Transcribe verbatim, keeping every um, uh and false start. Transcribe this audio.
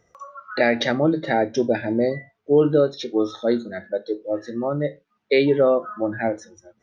در کمال تعجب همه قول داد که عذرخواهی کند و دپارتمان A را منحل سازد.